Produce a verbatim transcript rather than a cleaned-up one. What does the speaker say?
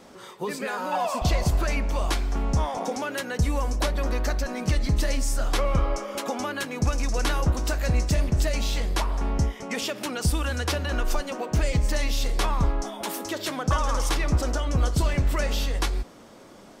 Nimeamua kuchase paper, kwa maana najua mkwanja ungekata ningejitaisa. Kwa maana ni wengi wanao kutaka ni temptation. Yo shape na sura na chanda nafanya wa pay attention. Ufukiacha madanga nasikia mtandaoni unatoa impression.